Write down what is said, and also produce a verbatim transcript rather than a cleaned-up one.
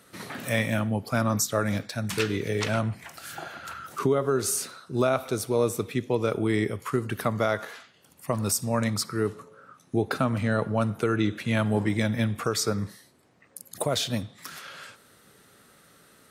a m We'll plan on starting at ten thirty a m Whoever's left, as well as the people that we approved to come back from this morning's group, will come here at one thirty p m We'll begin in-person questioning.